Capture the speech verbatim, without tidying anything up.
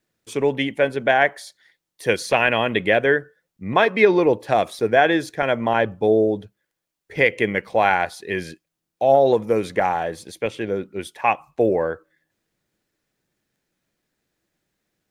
versatile defensive backs to sign on together might be a little tough. So that is kind of my bold pick in the class, is all of those guys, especially those, those top four,